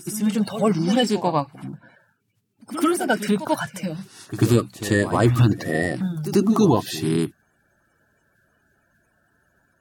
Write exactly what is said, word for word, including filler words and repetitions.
있으면 좀 덜 우울해질 것 같고 그런 생각 들 것 같아요. 그래서 제 와이프한테 음. 뜬금없이